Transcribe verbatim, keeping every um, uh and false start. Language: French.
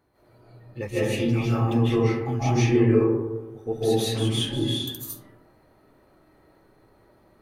La fille d'Angelo Angelo Robson Sus.